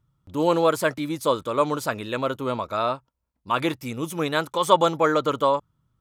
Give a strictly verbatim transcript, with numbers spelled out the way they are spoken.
दोन वर्सां टीव्ही चलतलो म्हूण सांगिल्लें मरे तुवें म्हाका? मागीर तिनूच म्हयन्यांत कसो बंद पडलो तर तो?